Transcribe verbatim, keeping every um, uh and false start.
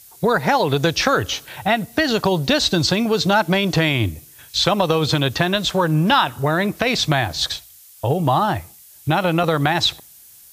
were held at the church and physical distancing was not maintained. Some of those in attendance were not wearing face masks. Oh my, not another mask.